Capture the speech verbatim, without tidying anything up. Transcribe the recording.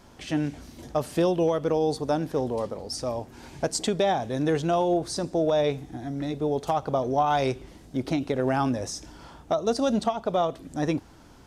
of filled orbitals with unfilled orbitals. So that's too bad. And there's no simple way, and maybe we'll talk about why you can't get around this. Uh, let's go ahead and talk about, I think,